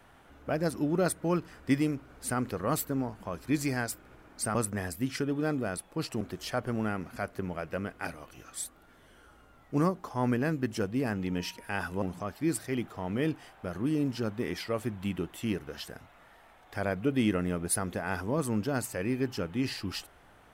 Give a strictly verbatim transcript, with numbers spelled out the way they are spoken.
بعد از عبور از پل دیدیم سمت راست ما خاکریزی هست. سرباز نزدیک شده بودند و از پشت سمت چپمون هم خط مقدم عراقی هست. اونها کاملا به جاده اندیمشک احوا خاکریز خیلی کامل و روی این جاده اشراف دید و تیر داشتن. تردد ایرانی‌ها به سمت اهواز اونجا از طریق جاده شوشت